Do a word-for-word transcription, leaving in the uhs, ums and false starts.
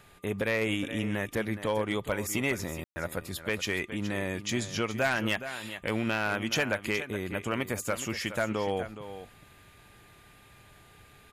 ebrei in territorio palestinese, nella fattispecie in Cisgiordania. È una vicenda che eh, naturalmente sta suscitando